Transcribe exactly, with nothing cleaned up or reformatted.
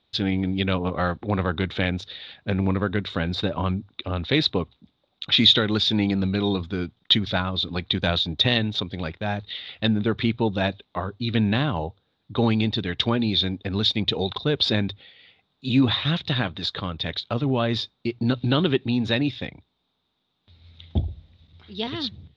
and you know, our one of our good fans and one of our good friends that on on Facebook. She started listening in the middle of the two thousand, like two thousand ten, something like that. And then there are people that are even now going into their twenties and, and listening to old clips. And you have to have this context. Otherwise, it, n- none of it means anything. Yeah. It's,